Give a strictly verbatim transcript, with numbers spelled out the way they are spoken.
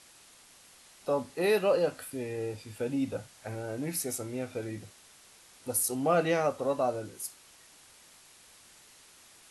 طب ايه رأيك في في فريدة؟ انا نفسي اسميها فريدة، بس امها ليها اعتراض على الاسم.